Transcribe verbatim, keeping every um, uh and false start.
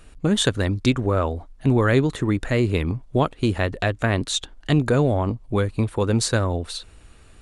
Most of them did well and were able to repay him what he had advanced and go on working for themselves.